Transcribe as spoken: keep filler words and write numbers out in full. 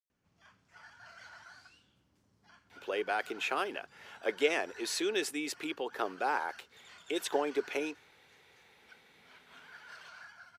Play back in China. Again, as soon as these people come back, it's going to paint